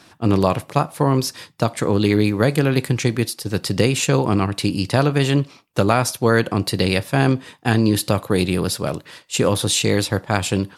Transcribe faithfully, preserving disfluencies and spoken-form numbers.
on a lot of platforms. Doctor O'Leary regularly contributes to the Today Show on R T E Television, The Last Word on Today F M, and Newstalk Radio as well. She also shares her passion